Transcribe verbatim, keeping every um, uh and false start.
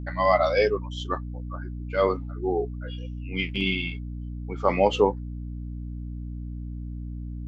se llama Varadero, no sé si lo has, lo has escuchado, es algo muy, muy famoso.